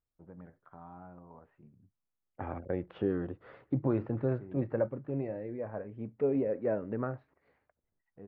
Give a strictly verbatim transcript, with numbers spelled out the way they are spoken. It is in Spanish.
pues, de mercado, así. Ay, chévere. ¿Y pudiste entonces, Sí. tuviste la oportunidad de viajar a Egipto y a, y a dónde más?